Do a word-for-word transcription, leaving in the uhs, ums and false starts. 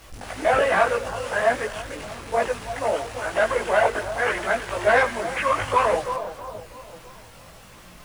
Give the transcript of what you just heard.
Nellie had a lamb, its feet wet in snow, and everywhere that Mary went, the lamb was sure sorrow.